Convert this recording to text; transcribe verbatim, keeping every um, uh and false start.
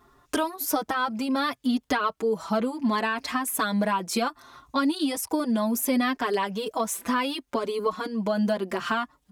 सत्रौँ शताब्दीमा यी टापुहरू मराठा साम्राज्य अनि यसको नौसेनाका लागि अस्थायी परिवहन बन्दरगाह